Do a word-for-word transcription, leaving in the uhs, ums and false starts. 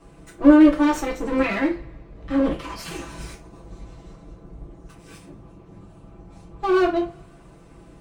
Moving closer to the mirror, I'm gonna catch you. What happened?